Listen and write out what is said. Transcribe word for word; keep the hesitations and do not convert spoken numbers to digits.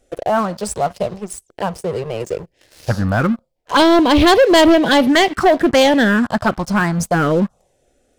oh, I just love him. He's absolutely amazing. Have you met him? Um, I haven't met him. I've met Colt Cabana a couple times, though.